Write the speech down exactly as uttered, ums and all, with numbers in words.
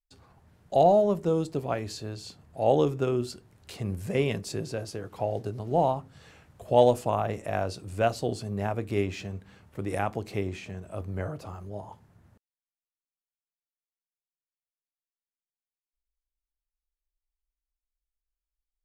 All of those devices, all of those conveyances, as they're called in the law, qualify as vessels in navigation for the application of maritime law.